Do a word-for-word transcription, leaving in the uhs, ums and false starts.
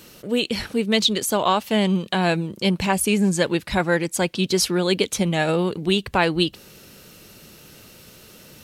We, we've mentioned it so often um, in past seasons that we've covered. It's like you just really get to know week by week